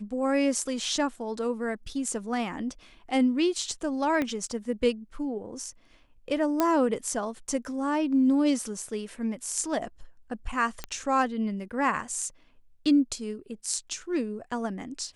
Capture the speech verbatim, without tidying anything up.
laboriously shuffled over a piece of land and reached the largest of the big pools, it allowed itself to glide noiselessly from its slip, a path trodden in the grass, into its true element.